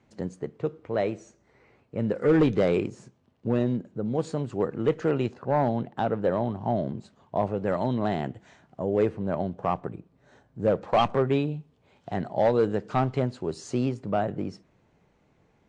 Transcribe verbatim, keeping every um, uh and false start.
incidents that took place in the early days when the Muslims were literally thrown out of their own homes, off of their own land, away from their own property. Their property and all of the contents was seized by these